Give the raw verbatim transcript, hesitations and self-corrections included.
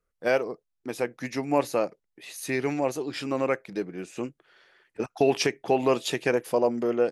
Eğer o- mesela gücün varsa, sihrin varsa ışınlanarak gidebiliyorsun. Ya da kol çek, kolları çekerek falan böyle